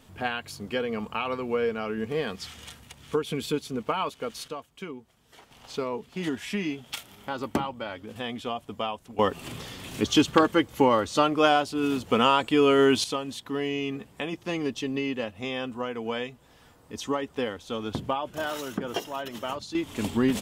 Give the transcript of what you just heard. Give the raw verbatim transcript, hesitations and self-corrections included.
packs and getting them out of the way and out of your hands. The person who sits in the bow's got stuff too, so he or she has a bow bag that hangs off the bow thwart. It's just perfect for sunglasses, binoculars, sunscreen, anything that you need at hand right away. It's right there. So this bow paddler's got a sliding bow seat, can breathe